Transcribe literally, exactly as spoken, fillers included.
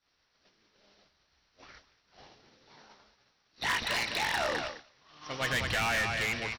Sounds like that guy in Game